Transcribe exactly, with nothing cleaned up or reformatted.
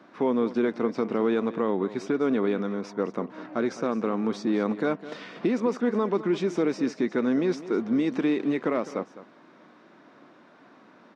с директором Центра военно-правовых исследований, военным экспертом Александром Мусиенко. И из Москвы к нам подключится российский экономист Дмитрий Некрасов.